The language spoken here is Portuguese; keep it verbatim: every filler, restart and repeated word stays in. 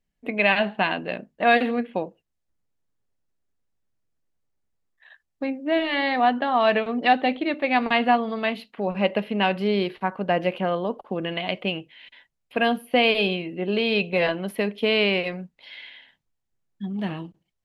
engraçada. Eu acho muito fofo. Pois é, eu adoro. Eu até queria pegar mais aluno, mas, tipo, reta final de faculdade é aquela loucura, né? Aí tem francês, liga, não sei o quê. Não dá.